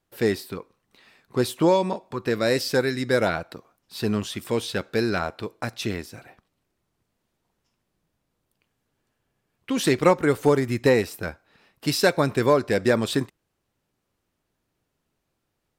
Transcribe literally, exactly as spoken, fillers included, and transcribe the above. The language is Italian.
Festo. Quest'uomo poteva essere liberato se non si fosse appellato a Cesare. Tu sei proprio fuori di testa. Chissà quante volte abbiamo sentito